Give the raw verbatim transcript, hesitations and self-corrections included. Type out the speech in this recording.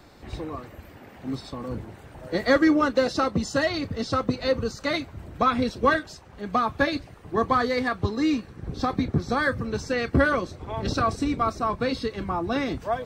And everyone that shall be saved and shall be able to escape by his works and by faith, whereby ye have believed, shall be preserved from the said perils, uh-huh. and shall see my salvation in my land. Right.